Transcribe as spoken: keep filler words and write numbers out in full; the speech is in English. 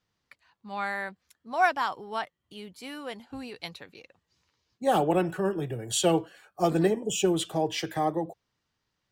more more about what you do and who you interview. Yeah, what I'm currently doing. So uh, the name of the show is called Chicago